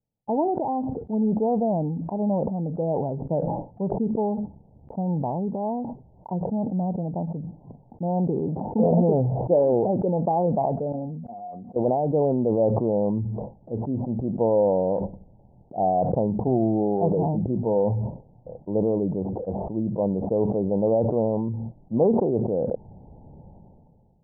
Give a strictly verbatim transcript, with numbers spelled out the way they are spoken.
I wanted to ask, when you drove in, I don't know what time of day it was, but were people playing volleyball? I can't imagine a bunch of man dudes so, like in a volleyball game. Um, so when I go in the rec room, I see some people uh, playing pool, okay. There's some people literally just asleep on the sofas in the rec room. Mostly it's a